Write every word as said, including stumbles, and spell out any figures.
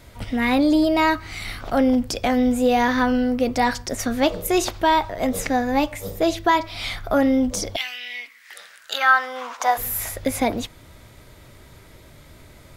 Nein, Lina. Und ähm, sie haben gedacht, es verwechselt sich bald. Es verwechselt sich bald. Und ähm, ja, und das ist halt nicht